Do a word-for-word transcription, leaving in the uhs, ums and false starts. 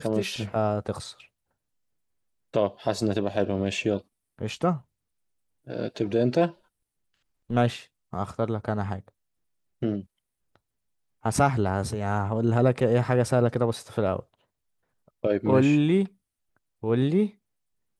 ماشي. افتش هتخسر. طب حاسس انها تبقى حلوة، ماشي يلا. قشطة. أه تبدأ انت. ماشي، هختار لك انا حاجة. مم. هسهلة هس... يعني هقولها لك ايه، حاجة سهلة كده بسيطة في الأول. طيب قول ماشي. لي قول لي